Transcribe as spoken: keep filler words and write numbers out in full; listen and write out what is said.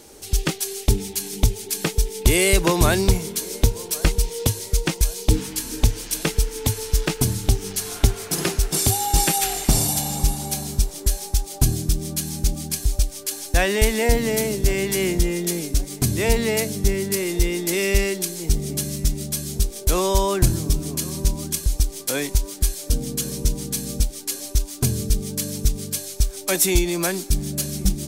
Yebo mani la le le le le le le le le le le le le no no no hey Martini man